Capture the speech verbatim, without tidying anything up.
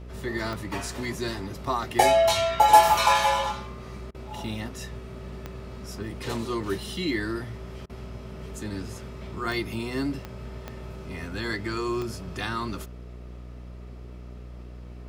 Figure out if you can squeeze that in his pocket. Can't. So he comes over here. It's in his right hand. And there it goes down the